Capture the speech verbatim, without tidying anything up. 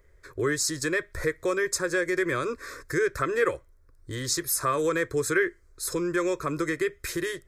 올 시즌에 패권을 차지하게 되면 그 답례로 이십사 원의 보수를 손병호 감독에게 필히